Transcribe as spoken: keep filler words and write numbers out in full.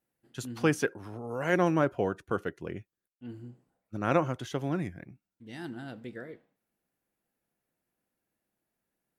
Just mm-hmm. place it right on my porch perfectly. Mm-hmm. Then I don't have to shovel anything. Yeah, no, that'd be great.